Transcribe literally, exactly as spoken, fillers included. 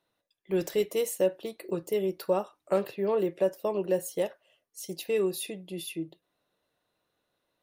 Le traité s'applique au territoire, incluant les plates-formes glaciaires situées au sud du sud.